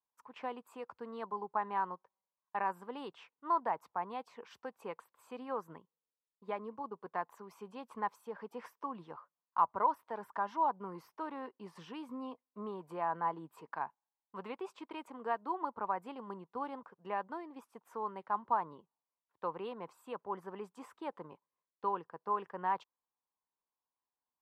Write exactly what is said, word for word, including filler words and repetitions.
скучали те, кто не был упомянут. Развлечь, но дать понять, что текст серьезный. Я не буду пытаться усидеть на всех этих стульях, а просто расскажу одну историю из жизни медиа-аналитика. В две тысячи третьем году мы проводили мониторинг для одной инвестиционной компании. В то время все пользовались дискетами. Только-только начали